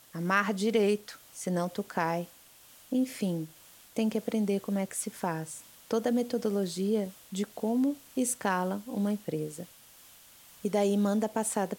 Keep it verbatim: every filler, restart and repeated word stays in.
Amarra direito, senão tu cai. Enfim, tem que aprender como é que se faz. Toda a metodologia de como escala uma empresa. E daí manda a passada